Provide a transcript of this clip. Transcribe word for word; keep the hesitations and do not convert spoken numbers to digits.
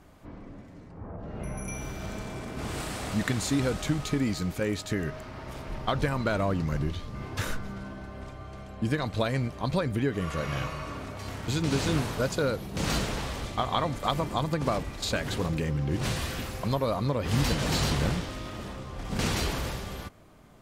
You can see her two titties in phase two. How down bad are you, my dude? You think I'm playing? I'm playing video games right now. This isn't. This isn't. That's a. I, I don't. I don't. I don't think about sex when I'm gaming, dude. I'm not a. I'm not a heathen, you know?